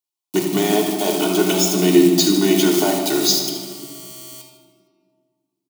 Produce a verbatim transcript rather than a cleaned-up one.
McMahon had underestimated two major factors.